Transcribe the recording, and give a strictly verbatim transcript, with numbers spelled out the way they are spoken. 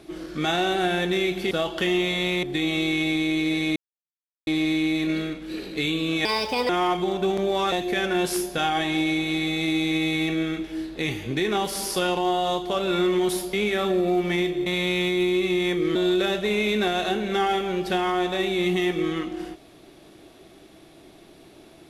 مالك الدين إياك نعبد وإياك نستعين اهدنا الصراط المستقيم يوم الدين الذين أنعمت عليهم